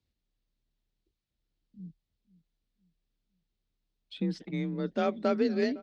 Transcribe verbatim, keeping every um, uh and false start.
Sim, sim, mas tá, tá vendo, bem?